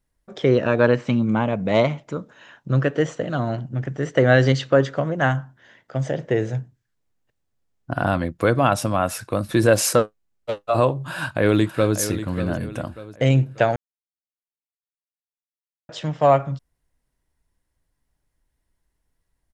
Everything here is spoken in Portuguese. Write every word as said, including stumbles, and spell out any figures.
Ok, agora sim, mar aberto. Nunca testei, não. Nunca testei, mas a gente pode combinar. Com certeza. Ah, amigo, pois massa, massa. Quando fizer sol, aí eu ligo pra você, combinado então. Então, ótimo falar